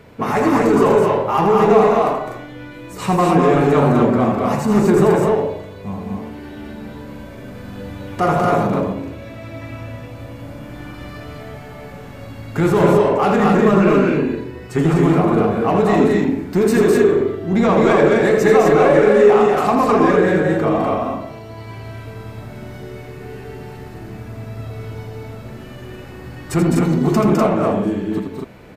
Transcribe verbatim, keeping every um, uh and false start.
마지못해서 아버지가 사망을 예언하지 않으니까 마지못해서 어, 따라 따라간다. 그래서 아들이 그 말을 제기하고 나오자. 아버지, 도대체 우리가 왜, 왜 제가 왜 사망을 예언해야 됩니까? 저는 저는 못합니다.